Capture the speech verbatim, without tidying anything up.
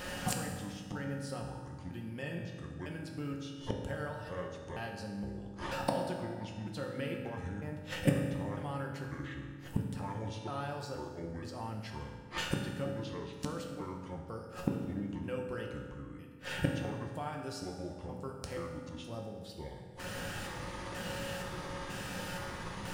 Spring and summer, including men's, women's boots, apparel, bags, and more. All boots are made by hand in time-honored tradition, with timeless styles that are always on trend. Dakota's first wear comfort with no breaking period. It's hard to find this level of comfort paired with this level of style.